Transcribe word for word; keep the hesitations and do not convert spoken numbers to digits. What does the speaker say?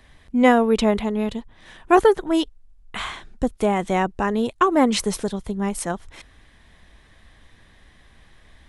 No, returned Henrietta. Rather that we... But there, there, Bunny, I'll manage this little thing myself.